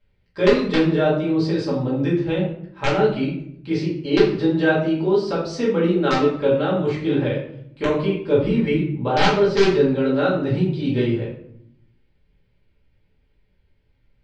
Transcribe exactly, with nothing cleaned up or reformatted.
कई जनजातियों से संबंधित हैं, हालांकि किसी एक जनजाति को सबसे बड़ी नामित करना मुश्किल है, क्योंकि कभी भी बराबर से जनगणना नहीं की गई है।